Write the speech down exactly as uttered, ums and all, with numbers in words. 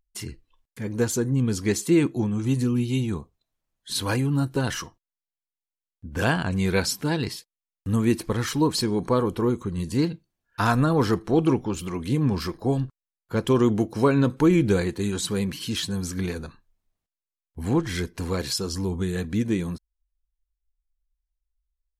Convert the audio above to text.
когда с одним из гостей он увидел ее, свою Наташу. Да, они расстались, но ведь прошло всего пару-тройку недель, а она уже под руку с другим мужиком, который буквально поедает ее своим хищным взглядом. Вот же тварь со злобой и обидой он.